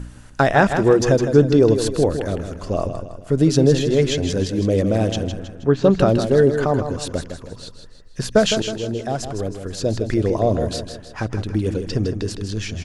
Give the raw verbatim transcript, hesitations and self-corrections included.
I afterwards had a good deal of sport out of the club, for these initiations, as you may imagine, were sometimes very comical spectacles, especially when the aspirant for centipedal honors happened to be of a timid disposition.